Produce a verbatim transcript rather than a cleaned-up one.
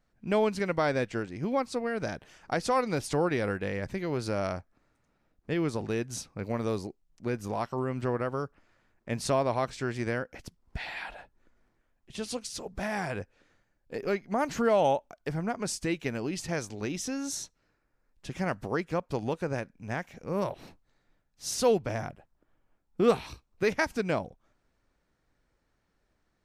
No one's going to buy that jersey. Who wants to wear that? I saw it in the store the other day. I think it was uh, maybe it was a Lids, like one of those Lids locker rooms or whatever, and saw the Hawks jersey there. It's bad. It just looks so bad. It, like Montreal, if I'm not mistaken, at least has laces to kind of break up the look of that neck. Ugh. So bad. Ugh. They have to know.